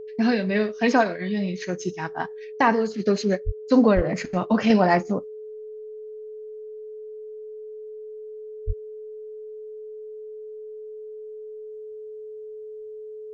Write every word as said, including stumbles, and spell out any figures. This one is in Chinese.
然后也没有很少有人愿意说去加班，大多数都是中国人说 OK 我来做。